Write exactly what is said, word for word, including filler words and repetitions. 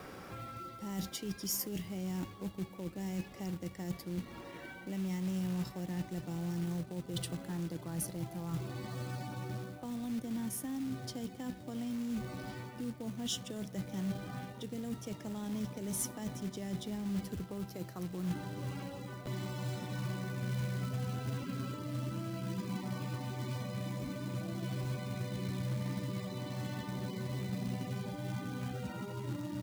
پارچێکی سوور هەیە وەکو کۆگایەک کار دەکات و لە میانەیەوە خۆراک لە باوانەوە بۆ بێچۆکان دەگوازرێتەوە. باڵندەناسان چایکا پۆلێنی دوو بۆ هەشت جۆر دەکەن جگە لەو تێکەڵانەی کە لە سفاتی جاجیا متوربە و تێکەڵ بوون.